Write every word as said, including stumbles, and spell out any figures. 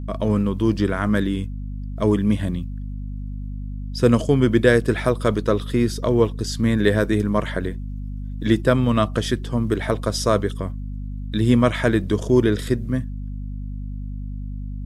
أو النضوج العملي أو المهني. سنقوم ببداية الحلقة بتلخيص أول قسمين لهذه المرحلة اللي تم مناقشتهم بالحلقة السابقة، اللي هي مرحلة دخول الخدمة